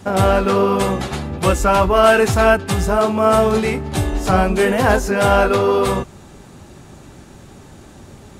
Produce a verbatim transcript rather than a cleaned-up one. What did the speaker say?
आलो बसा वारसा तुझा माऊली सांगण्यास आलो.